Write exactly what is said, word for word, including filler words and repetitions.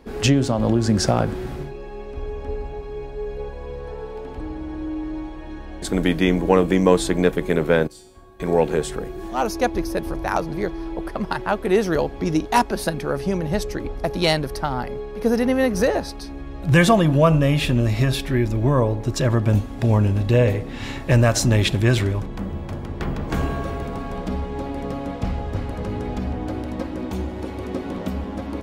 Jews on the losing side. It's going to be deemed one of the most significant events in world history. A lot of skeptics said for thousands of years, oh come on, how could Israel be the epicenter of human history at the end of time? Because it didn't even exist. There's only one nation in the history of the world that's ever been born in a day, and that's the nation of Israel.